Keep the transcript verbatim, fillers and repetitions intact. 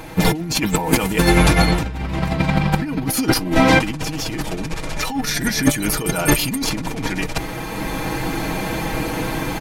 通信保障电脑。任务次数临机协同，超实时决策的平行控制链。